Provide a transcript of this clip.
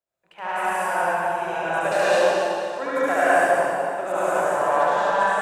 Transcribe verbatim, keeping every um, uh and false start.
Cast